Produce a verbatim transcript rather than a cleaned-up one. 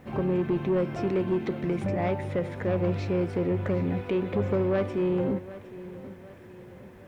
आपको मेरी वीडियो अच्छी लगी तो please like, subscribe and share ज़रूर करना। Thank you for watching.